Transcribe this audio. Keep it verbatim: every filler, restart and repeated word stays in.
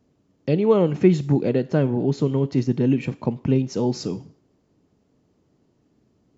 Anyone on Facebook at that time will also notice the deluge of complaints also.